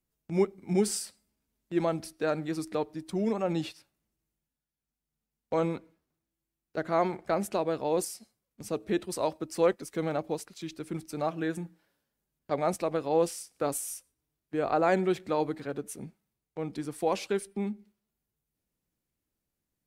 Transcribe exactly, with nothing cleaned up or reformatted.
mu- muss jemand, der an Jesus glaubt, die tun oder nicht? Und da kam ganz klar bei raus, das hat Petrus auch bezeugt, das können wir in Apostelgeschichte fünfzehn nachlesen, kam ganz klar bei raus, dass wir allein durch Glaube gerettet sind. Und diese Vorschriften,